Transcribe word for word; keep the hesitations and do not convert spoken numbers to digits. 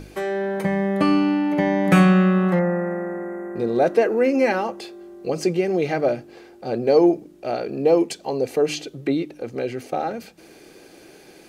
Then let that ring out. Once again, we have a, a no uh, note on the first beat of measure five.